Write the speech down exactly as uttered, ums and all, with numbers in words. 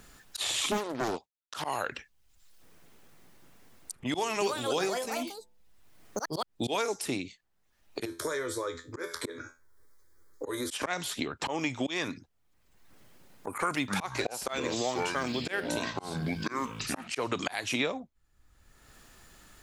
single card. You want to know what loyalty? Loyalty in players like Ripken or Yastrzemski or Tony Gwynn or Kirby Puckett signing long-term with their team. Joe DiMaggio.